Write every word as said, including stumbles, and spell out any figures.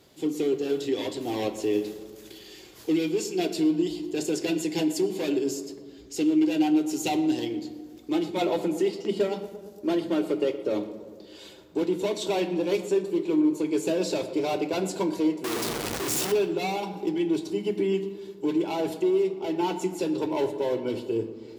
von Solidarity Ortenau erzählt. Und wir wissen natürlich, dass das Ganze kein Zufall ist, sondern miteinander zusammenhängt. Manchmal offensichtlicher, manchmal verdeckter. Wo die fortschreitende Rechtsentwicklung in unserer Gesellschaft gerade ganz konkret wird, ist hier in Lahr im Industriegebiet, wo die AfD ein Nazi-Zentrum aufbauen möchte.